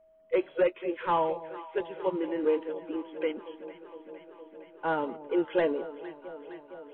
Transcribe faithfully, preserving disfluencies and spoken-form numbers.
exactly how thirty-four million rand has been spent um, in planning.